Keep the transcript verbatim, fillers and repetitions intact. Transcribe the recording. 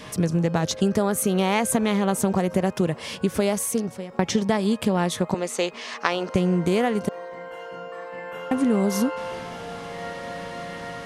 esse mesmo debate. Então, assim, é essa a minha relação com a literatura. E foi assim, foi a partir daí que eu acho que eu comecei a entender a literatura. Maravilhoso.